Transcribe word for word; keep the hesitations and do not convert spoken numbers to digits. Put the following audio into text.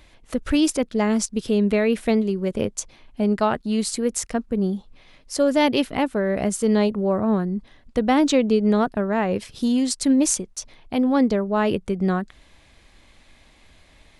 The priest at last became very friendly with it, and got used to its company, so that if ever, as the night wore on, the badger did not arrive, he used to miss it, and wonder why it did not